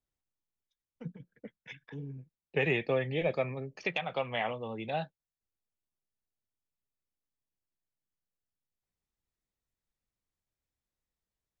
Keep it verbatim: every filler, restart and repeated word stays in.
Thế thì tôi nghĩ là con chắc chắn là con mèo luôn rồi gì nữa.